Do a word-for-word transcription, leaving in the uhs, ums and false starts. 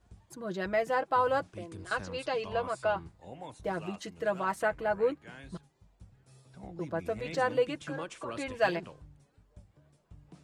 म्हज्या मेजार पावलो तेन्नाच वीट आयिल्लो म्हाका. त्या विचित्र वासाक लागून घेवपाचो विचार लेगीत करप कठीण जालें.